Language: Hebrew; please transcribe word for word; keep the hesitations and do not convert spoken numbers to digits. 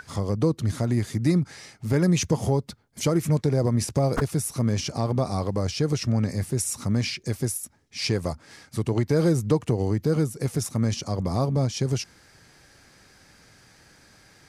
חרדות, תמיכה ליחידים ולמשפחות. אפשר לפנות אליה במספר אפס חמש ארבע ארבע שבע שמונה אפס חמש אפס שבע. זאת אורית ארז, דוקטור אורית ארז, אפס חמש ארבע ארבע שבע שמונה